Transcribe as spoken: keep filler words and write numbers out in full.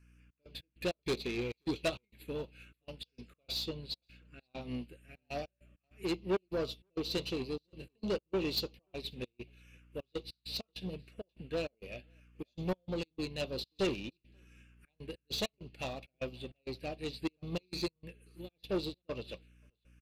deputy who left for answering questions, and uh, it really was very essentially the, the thing that really surprised me was that such an important area, which normally we never see. And the second part I was amazed at is the amazing, well, I suppose it's not a